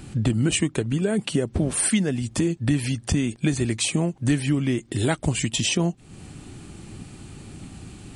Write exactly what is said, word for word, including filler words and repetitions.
de M. Kabila qui a pour finalité d'éviter les élections, de violer la Constitution